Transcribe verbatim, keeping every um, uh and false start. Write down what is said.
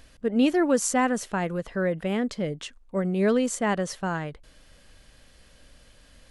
but neither was satisfied with her advantage, or nearly satisfied.